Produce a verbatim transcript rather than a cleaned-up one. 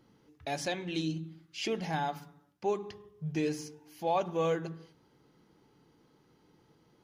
Assembly should have put this forward